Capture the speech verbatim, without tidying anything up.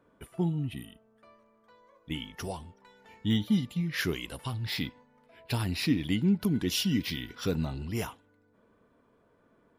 风雨。李庄以一滴水的方式展示灵动的气质和能量。